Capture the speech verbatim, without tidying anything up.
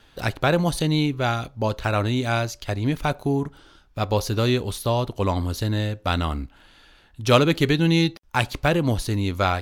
اکبر محسنی و با ترانه‌ای از کریم فکور و با صدای استاد غلام حسین بنان. جالبه که بدونید اکبر محسنی و